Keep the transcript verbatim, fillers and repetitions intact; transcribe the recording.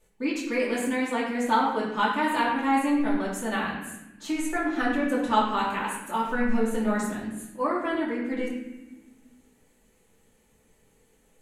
Reach great listeners like yourself with podcast advertising from Libsyn Ads. Choose from hundreds of top podcasts offering host endorsements, or run a reproduce